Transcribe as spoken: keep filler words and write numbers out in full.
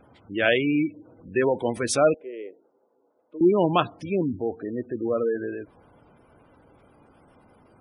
Y ahí debo confesar que tuvimos más tiempo que en este lugar de, de,